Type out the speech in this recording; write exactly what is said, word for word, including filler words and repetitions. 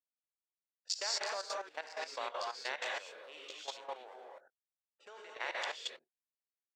Staff Sergeant Testing Box of National Age twenty-four. Killed in action.